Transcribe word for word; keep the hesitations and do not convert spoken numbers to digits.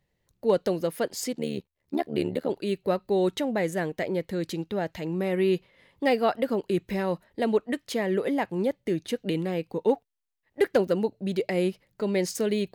của Tổng giáo phận Sydney nhắc đến Đức Hồng Y Quá Cố trong bài giảng tại nhà thờ chính tòa Thánh Mary. Ngài gọi Đức Hồng Y Pell là một đức cha lỗi lạc nhất từ trước đến nay của Úc. Đức Tổng giám mục bê đê a Comensoli